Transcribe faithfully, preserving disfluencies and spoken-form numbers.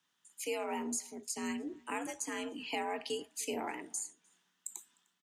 Theorems for time are the time hierarchy theorems.